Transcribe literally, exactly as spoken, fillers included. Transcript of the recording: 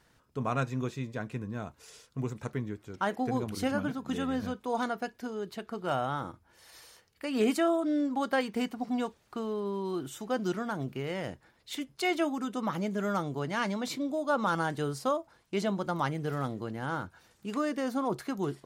또 많아진 것이지 않겠느냐. 무슨 답변이었죠. 아니, 그거 제가 그래서 그 점에서 네. 또 하나 팩트 체크가 그러니까 예전보다 이 데이트 폭력 그 수가 늘어난 게 실제적으로도 많이 늘어난 거냐 아니면 신고가 많아져서 예전보다 많이 늘어난 거냐 이거에 대해서는 어떻게 보,